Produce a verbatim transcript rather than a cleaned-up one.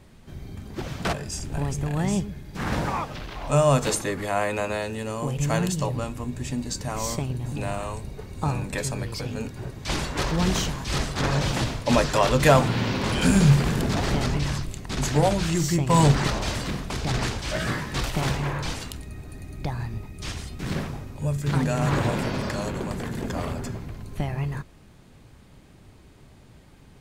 Nice, nice, nice. Away. Well, I'll just stay behind and then, you know, Waiting try to stop you. them from pushing this tower no now and get some equipment. One shot. Oh my god, look out! What's wrong with you people? Done. Oh my freaking god, oh my freaking god, oh my freaking god. Fair enough.